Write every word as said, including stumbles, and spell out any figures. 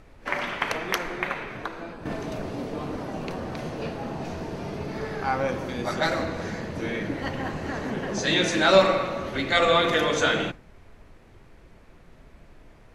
A ver, ¿qué ¿bajaron? Sí. Señor senador Ricardo Ángel Bossani.